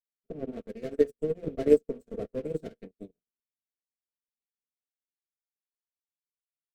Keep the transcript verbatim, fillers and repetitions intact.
como material de estudio en varios conservatorios argentinos.